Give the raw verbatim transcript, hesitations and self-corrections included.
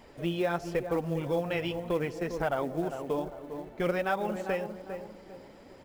día se promulgó un edicto de César Augusto que ordenaba un censo